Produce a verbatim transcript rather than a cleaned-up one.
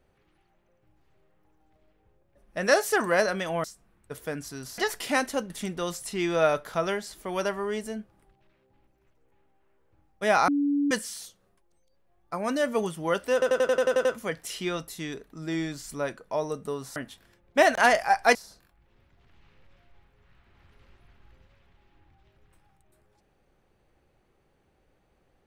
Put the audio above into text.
And that's the red, I mean orange defenses. I just can't tell between those two uh, colors for whatever reason. But yeah, I, it's, I wonder if it was worth it for teal to lose like all of those orange. Man, I, I, I